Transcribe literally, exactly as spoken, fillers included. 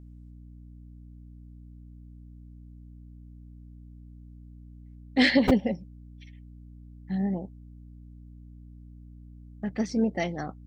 はい。私みたいな